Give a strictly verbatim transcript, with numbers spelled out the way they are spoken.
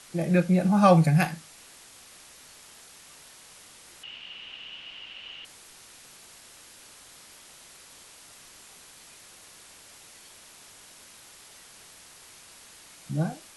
lại được nhận hoa hồng chẳng hạn. Đấy,